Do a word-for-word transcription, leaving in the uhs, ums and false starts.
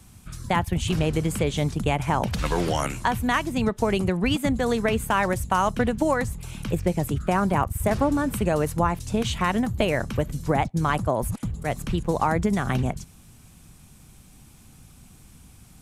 That's when she made the decision to get help. Number one. Us Magazine reporting the reason Billy Ray Cyrus filed for divorce is because he found out several months ago his wife Tish had an affair with Bret Michaels. Bret's people are denying it.